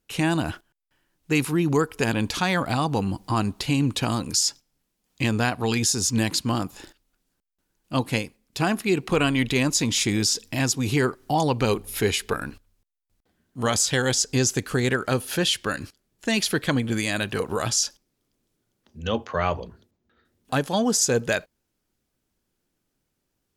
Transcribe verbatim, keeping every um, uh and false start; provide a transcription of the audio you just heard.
Canna. They've reworked that entire album on Tame Tongues, and that releases next month. Okay, time for you to put on your dancing shoes as we hear all about Fishburn. Russ Harris is the creator of Fishburn. Thanks for coming to The Antidote, Russ. No problem. I've always said that